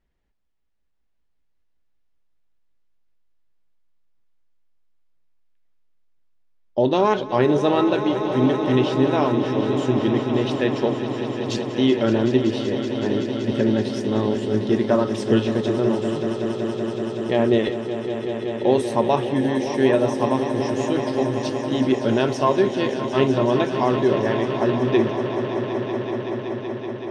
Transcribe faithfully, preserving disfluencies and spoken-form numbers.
O da var. Aynı zamanda bir günlük güneşini de almış oluyorsun. Günlük güneş de çok ciddi, önemli bir şey. Yani vitamin açısından olsun, geri kalan psikolojik açıdan olsun. Yani o sabah yürüyüşü ya da sabah koşusu çok ciddi bir önem sağlıyor ki aynı zamanda kardiyo, yani kalbi de